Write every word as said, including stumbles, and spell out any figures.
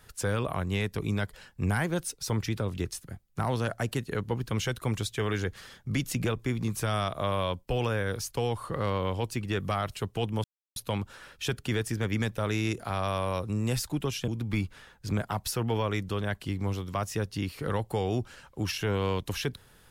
chcel a nie je to inak. Najviac som čítal v detstve. Naozaj, aj keď popri tom všetkom, čo ste hovorili, že bicykel, pivnica, pole, stoch, hoci kde bárčo, pod mostom, všetky veci sme vymetali a neskutočné hudby sme absorbovali do nejakých možno dvadsať rokov. Už to všetko